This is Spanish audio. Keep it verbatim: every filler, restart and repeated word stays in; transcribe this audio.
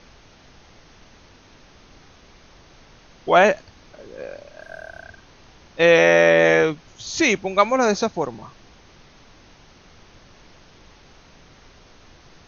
¿Cuál? Eh, sí, pongámoslo de esa forma.